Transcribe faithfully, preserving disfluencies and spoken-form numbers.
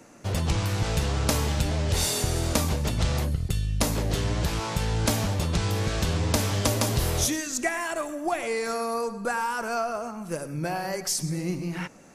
She's got a way about her that makes me